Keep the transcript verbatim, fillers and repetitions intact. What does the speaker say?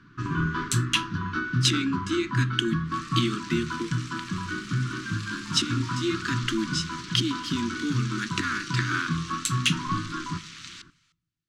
Ceng tye ka tuc i odiko. Ceng tye ka tuc ki i kin pol matar tar.